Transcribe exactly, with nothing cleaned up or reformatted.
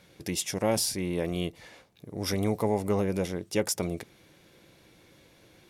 тысячу раз, и они уже ни у кого в голове даже текстом не...